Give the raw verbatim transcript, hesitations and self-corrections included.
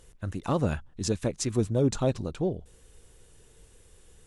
and the other is effective with no title at all.